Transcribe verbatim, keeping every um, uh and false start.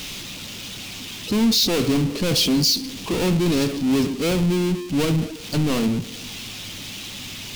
Two sodium cations coordinate with every one anion.